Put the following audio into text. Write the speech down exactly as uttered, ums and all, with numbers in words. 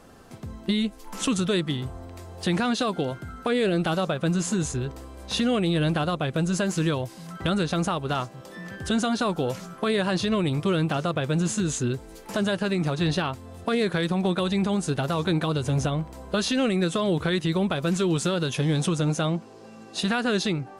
一、数值对比，减抗效果，幻月能达到百分之四十，希诺宁也能达到百分之三十六，两者相差不大。增伤效果，幻月和希诺宁都能达到百分之四十，但在特定条件下，幻月可以通过高精通值达到更高的增伤，而希诺宁的专武可以提供百分之五十二的全元素增伤。其他特性，